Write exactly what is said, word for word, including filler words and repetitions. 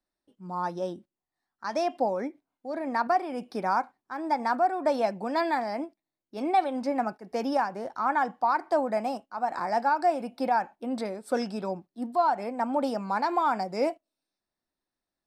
மாயை. அதேபோல் ஒரு நபர் இருக்கிறார். அந்த நபருடைய குணநலன் என்னவென்று நமக்கு தெரியாது. ஆனால் பார்த்தவுடனே அவர் அழகாக இருக்கிறார் என்று சொல்கிறோம். இவ்வாறு நம்முடைய மனமானது